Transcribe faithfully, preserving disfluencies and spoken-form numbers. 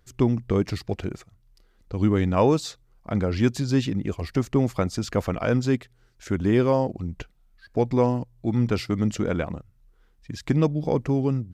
Stiftung Deutsche Sporthilfe. Darüber hinaus engagiert sie sich in ihrer Stiftung Franziska von Almsick für Lehrer und Sportler, um das Schwimmen zu erlernen. Sie ist Kinderbuchautorin,